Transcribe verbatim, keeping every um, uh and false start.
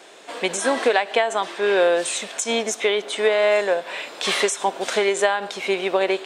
Mais disons que la case un peu euh, subtile, spirituelle, euh, qui fait se rencontrer les âmes, qui fait vibrer les